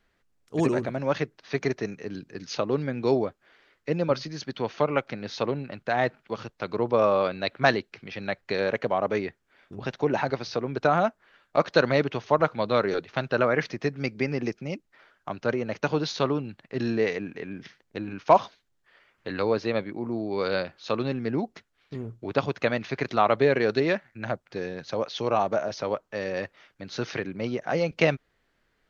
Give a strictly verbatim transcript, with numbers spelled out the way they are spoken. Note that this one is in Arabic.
قول بتبقى قول. كمان واخد فكره ان ال- الصالون من جوه، ان مرسيدس بتوفر لك ان الصالون انت قاعد واخد تجربه انك ملك، مش انك راكب عربيه. مم. واخد كل حاجه في الصالون بتاعها، اكتر ما هي بتوفر لك موضوع رياضي. فانت لو عرفت تدمج بين الاتنين عن طريق انك تاخد الصالون ال- ال- ال- الفخم، اللي هو زي ما بيقولوا آه، صالون الملوك، مم. وتاخد كمان فكرة العربية الرياضية انها بت... سواء سرعة بقى، سواء آه، من صفر لمية ايا كان